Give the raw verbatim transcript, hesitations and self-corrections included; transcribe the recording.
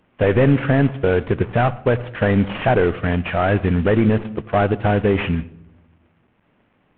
They then transferred to the Southwest Trains Shadow franchise in readiness for privatization.